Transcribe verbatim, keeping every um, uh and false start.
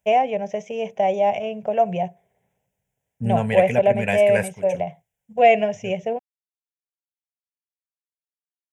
sea, yo no sé si está allá en Colombia. No, No, o mira que es la solamente primera vez de que la escucho. Venezuela. Bueno, sí, ese es